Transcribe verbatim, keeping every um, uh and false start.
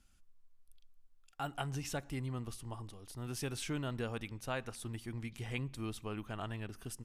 an, an sich sagt dir niemand, was du machen sollst. Ne? Das ist ja das Schöne an der heutigen Zeit, dass du nicht irgendwie gehängt wirst, weil du kein Anhänger des Christentums